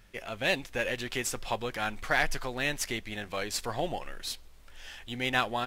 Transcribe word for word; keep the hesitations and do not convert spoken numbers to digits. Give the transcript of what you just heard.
event that educates the public on practical landscaping advice for homeowners. You may not want